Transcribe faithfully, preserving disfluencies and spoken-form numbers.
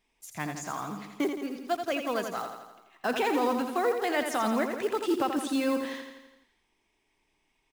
kind of song, but playful as well. Okay, well, before we play that song, where can people keep up with you?